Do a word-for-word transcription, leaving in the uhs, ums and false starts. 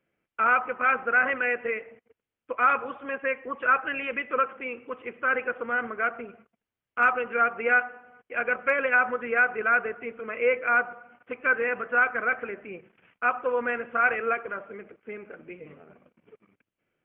आपके पास दराहिम आए थे तो आप उसमें से कुछ अपने लिए भी तो रखती, कुछ इफ्तारी का सामान मंगाती। आपने जवाब दिया कि अगर पहले आप मुझे याद दिला देती तो मैं एक आध सिक्का जो है बचा कर रख लेती, अब तो वो मैंने सारे अल्लाह के रास्ते में तकसीम कर दी है।